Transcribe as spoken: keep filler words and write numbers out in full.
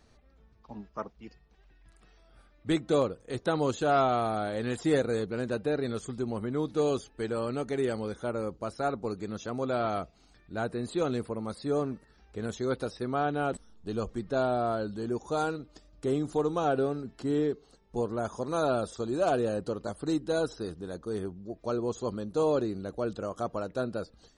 compartir. Víctor, estamos ya en el cierre de Planeta Terry en los últimos minutos, pero no queríamos dejar pasar porque nos llamó la, la atención, la información que nos llegó esta semana del hospital de Luján, que informaron que por la jornada solidaria de tortas fritas, de la cual vos sos mentor y en la cual trabajás para tantas